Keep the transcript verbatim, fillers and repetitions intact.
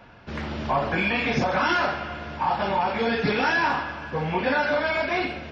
और दिल्ली की सरकार आतंकवादियों ने चिल्लाया तो मुझे ना सुनने लगी।